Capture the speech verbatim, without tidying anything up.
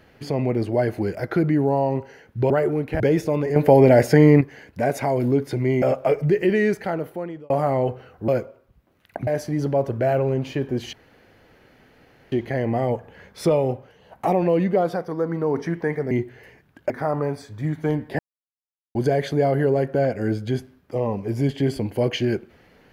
something with his wife with. I could be wrong, but right when based on the info that I seen, that's how it looked to me. Uh, uh, it is kind of funny though how but Cassidy's about to battle and shit. This shit came out. So I don't know. You guys have to let me know what you think in the comments. Do you think Cassidy was actually out here like that, or is just um is this just some fuck shit?